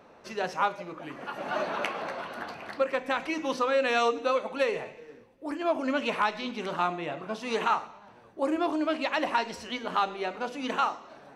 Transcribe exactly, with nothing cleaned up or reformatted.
sida asxaabtii buu kulay marka taakiid buu sameeynaya oo mid baa wuxuu kuleeyahay warnimanku nimankii xaajeyn jir lahaa miya markaasuu yiri ha warnimanku nimankii cali xaaje siciid lahaa miya markaasuu yiri ha